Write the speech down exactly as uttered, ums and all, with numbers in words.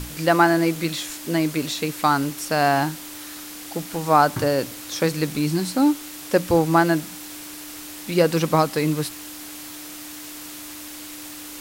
Для мене найбільш, найбільший фан – це купувати щось для бізнесу. Типу, в мене є дуже багато інвестицій.